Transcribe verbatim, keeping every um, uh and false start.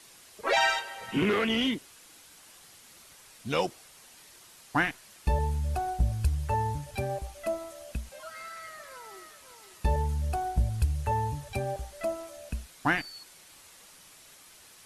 NANI? Nope.